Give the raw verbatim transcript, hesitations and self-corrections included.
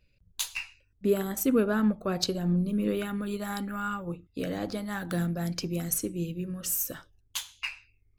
Byansi bwe baamukwatira mu nnimiro ya muliraanwa we yalaaja n'agamba nti byansi bye bimussa.